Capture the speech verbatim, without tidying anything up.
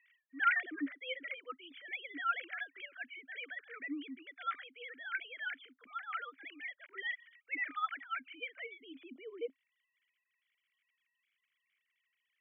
நாடாளுமன்ற தேர்தலை ஒட்டி சென்னையில் நாளை அரசியல் கட்சி தலைவர்களுடன் இந்திய தலைமை தேர்தல் ஆணையர் ராஜீவ்குமார் ஆலோசனை நடத்த உள்ள பின்னர் மாவட்ட ஆட்சியர்கள் டிஜிபி உள்ளிட்ட